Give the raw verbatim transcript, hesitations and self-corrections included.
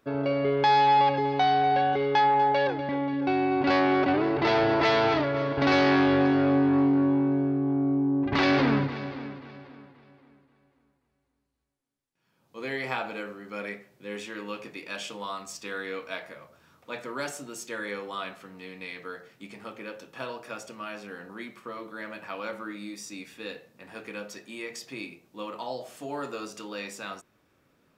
Well, there you have it, everybody. There's your look at the Echelon Stereo Echo. Like the rest of the stereo line from New Neighbor, you can hook it up to Pedal Customizer and reprogram it however you see fit, and hook it up to E X P. Load all four of those delay sounds.